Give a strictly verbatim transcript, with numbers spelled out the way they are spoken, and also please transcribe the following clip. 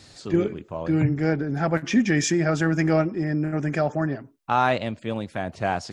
Absolutely, Paulie. Doing good. And how about you, J C? How's everything going in Northern California? I am feeling fantastic.